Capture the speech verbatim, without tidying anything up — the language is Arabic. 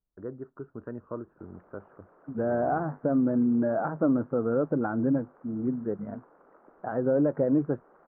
الحاجات دي في قسم تاني خالص في المستشفى. ده احسن من احسن من الصيدليات اللي عندنا جدا يعني. عايز اقول لك انا نفسي